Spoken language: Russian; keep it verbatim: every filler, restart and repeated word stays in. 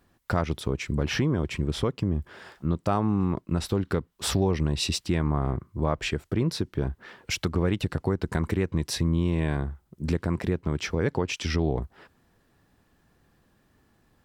кажутся очень большими, очень высокими, но там настолько сложная система вообще в принципе, что говорить о какой-то конкретной цене для конкретного человека очень тяжело.